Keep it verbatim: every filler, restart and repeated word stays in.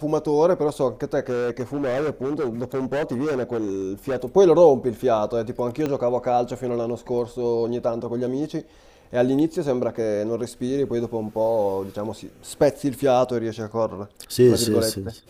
fumatore, però so anche te che, che fumavi, appunto, dopo un po' ti viene quel fiato, poi lo rompi il fiato, eh, tipo anch'io giocavo a calcio fino all'anno scorso ogni tanto con gli amici e all'inizio sembra che non respiri, poi dopo un po', diciamo, si spezzi il fiato e riesci a correre, Sì, tra sì, sì, virgolette. sì.